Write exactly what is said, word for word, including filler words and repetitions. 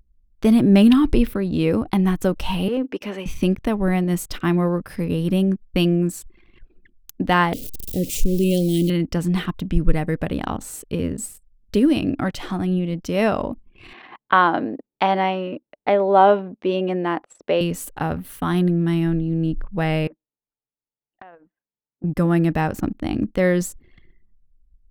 then it may not be for you, and that's okay, because I think that we're in this time where we're creating things that are truly aligned, and it doesn't have to be what everybody else is doing or telling you to do. Um, and I I love being in that space of finding my own unique way of going about something. There's